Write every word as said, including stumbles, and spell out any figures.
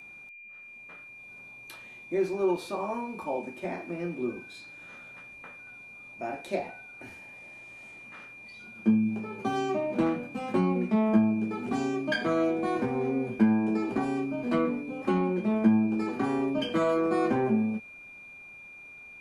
Here's a little song called The Catman Blues, about a cat.